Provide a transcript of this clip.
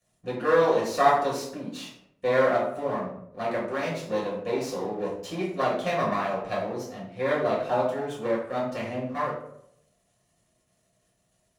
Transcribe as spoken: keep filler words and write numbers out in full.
The girl is soft of speech, fair of form, like a branchlet of basil, with teeth like chamomile petals, and hair like halters wherefrom to hang harp.